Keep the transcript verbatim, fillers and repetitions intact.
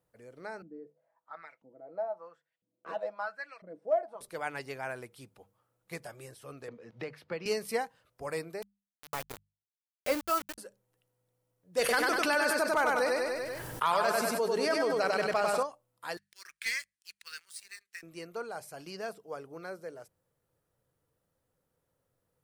Mario Hernández, a Marco Granados, además de los refuerzos que van a llegar al equipo, que también son de, de experiencia, por ende. Entonces, dejando, dejando clara esta, esta parte, parte, ahora sí podríamos darle paso al por qué y podemos ir entendiendo las salidas o algunas de las